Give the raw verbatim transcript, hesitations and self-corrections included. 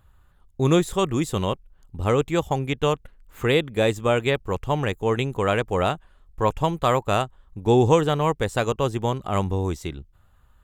ঊনৈশ শ দুই চনত ভাৰতীয় সংগীতত ফ্ৰেড গাইচবাৰ্গে প্ৰথম ৰেকৰ্ডিং কৰাৰে পৰা প্ৰথম তাৰকা গৌহৰ জানৰ পেচাগত জীৱন আৰম্ভ হৈছিল।